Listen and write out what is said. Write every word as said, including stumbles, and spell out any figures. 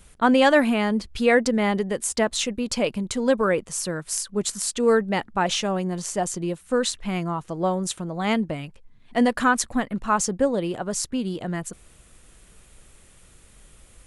On the other hand, Pierre demanded that steps should be taken to liberate the serfs, which the steward met by showing the necessity of first paying off the loans from the land bank, and the consequent impossibility of a speedy emancipation.